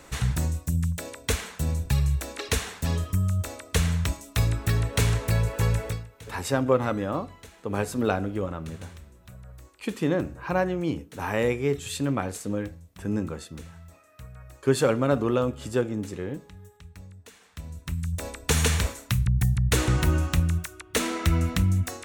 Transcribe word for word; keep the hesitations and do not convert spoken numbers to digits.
다시 한번 하며 또 말씀을 나누기 원합니다. 큐티는 하나님이 나에게 주시는 말씀을 듣는 것입니다. 그것이 얼마나 놀라운 기적인지를